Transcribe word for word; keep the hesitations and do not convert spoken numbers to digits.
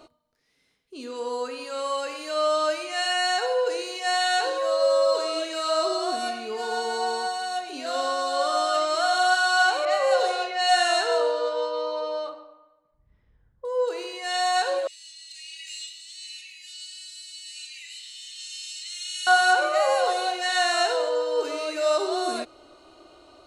Yo, yo, yo, yeah, yeah, yo, yo, yo, yo, yeah, yeah, oh, yeah, oh, yeah.